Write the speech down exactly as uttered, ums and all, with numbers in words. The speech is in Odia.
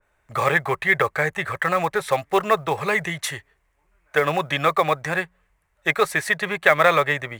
ଘରେ ଗୋଟିଏ ଡକାୟତି ଘଟଣା ମୋତେ ସମ୍ପୂର୍ଣ୍ଣ ଦୋହଲାଇ ଦେଇଛି, ତେଣୁ ମୁଁ ଦିନକ ମଧ୍ୟରେ ଏକ ସିସିଟିଭି କ୍ୟାମେରା ଲଗେଇଦେବି।